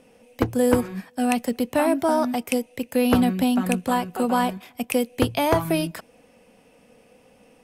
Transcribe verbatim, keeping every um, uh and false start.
be blue, or I could be purple. I could be green or pink or black or white. I could be every